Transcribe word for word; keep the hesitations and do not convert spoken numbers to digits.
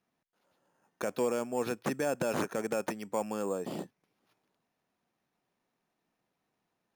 которая может тебя даже когда ты не помылась